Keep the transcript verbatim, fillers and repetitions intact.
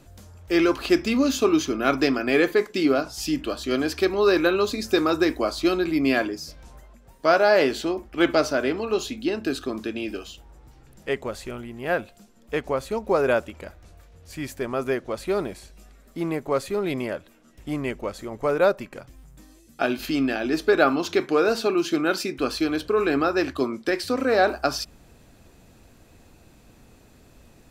El objetivo es solucionar de manera efectiva situaciones que modelan los sistemas de ecuaciones lineales. Para eso, repasaremos los siguientes contenidos: ecuación lineal, ecuación cuadrática, sistemas de ecuaciones, inecuación lineal, inecuación cuadrática. Al final esperamos que puedas solucionar situaciones problema del contexto real así